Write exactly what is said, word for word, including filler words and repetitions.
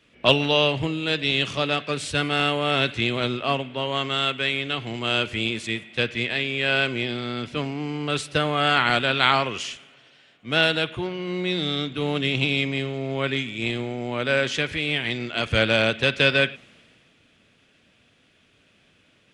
الله الذي خلق السماوات والأرض وما بينهما في ستة أيام ثم استوى على العرش ما لكم من دونه من ولي ولا شفيع أفلا تتذكرون